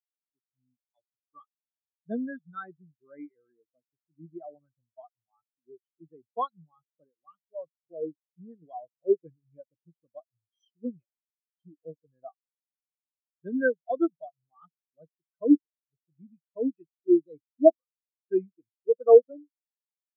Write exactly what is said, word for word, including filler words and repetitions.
different types of front. Then there's knives in gray areas, like the Civivi Elementum button lock, which is a button lock, but it locks while it's closed and while it's open, and you have to push the button and swing it to open it up. Then there's other button locks, like the Kojak. The Civivi Kojak is a flipper, so you can flip it open,